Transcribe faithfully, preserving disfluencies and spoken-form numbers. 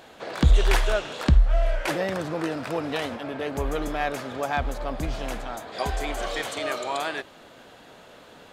Let's get this done. The game is going to be an important game. And today, what really matters is what happens come P-Shan time. Both teams are fifteen and one.